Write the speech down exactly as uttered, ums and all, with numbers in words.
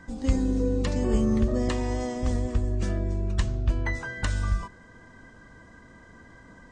Been doing well.